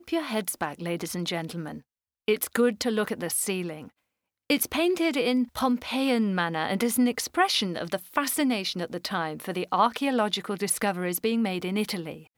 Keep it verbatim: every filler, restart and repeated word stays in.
Keep your heads back, ladies and gentlemen. It's good to look at the ceiling. It's painted in Pompeian manner and is an expression of the fascination at the time for the archaeological discoveries being made in Italy.